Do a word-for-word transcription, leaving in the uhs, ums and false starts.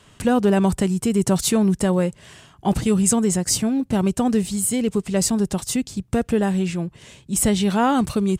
l'ampleur de la mortalité des tortues en Outaouais, en priorisant des actions permettant de viser les populations de tortues qui peuplent la région. Il s'agira, un premier